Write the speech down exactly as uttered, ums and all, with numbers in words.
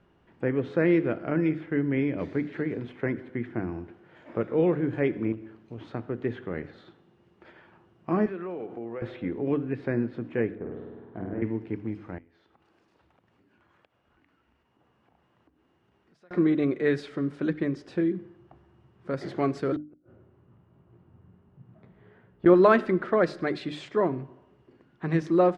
They will say that only through me are victory and strength to be found, but all who hate me will suffer disgrace. I, the Lord, will rescue all the descendants of Jacob, and they will give me praise. The second reading is from Philippians two, verses one to eleven. Your life in Christ makes you strong, and his love